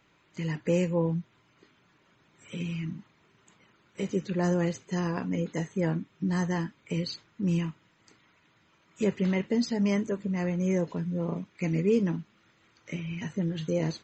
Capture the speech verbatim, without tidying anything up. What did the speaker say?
del apego. Eh, he titulado a esta meditación Nada es mío. Y el primer pensamiento que me ha venido cuando, que me vino eh, hace unos días